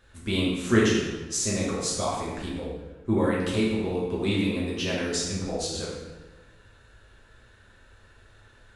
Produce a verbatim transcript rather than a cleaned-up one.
being frigid, cynical, scoffing people who are incapable of believing in the generous impulses of